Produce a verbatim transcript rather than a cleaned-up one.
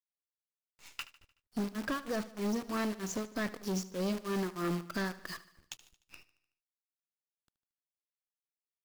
Amaka gaffe nze mwana asooka ate Kizito ye mwana wa mukaaga.